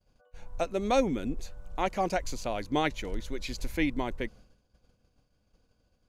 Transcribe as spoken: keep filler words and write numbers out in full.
At the moment, I can't exercise my choice, which is to feed my pig.